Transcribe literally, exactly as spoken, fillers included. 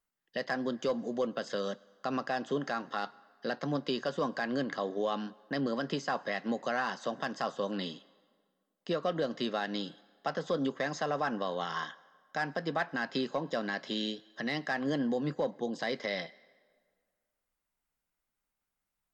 และท่านบุญจมอุบลประเสริฐกรรมการศูนย์กลางพรรครัฐมนตรีกระทรวงการเงินเข้าร่วมในมื้อวันที่ยี่สิบแปดมกราคมสองพันยี่สิบสองนี้เกี่ยวกับเรื่องที่ว่านี้ปัตตชนอยู่แขวงสารวัตรว่าว่าการปฏิบัติหน้าที่ของเจ้าหน้าที่แผนกการเงินบ่มีความโปร่งใสแท้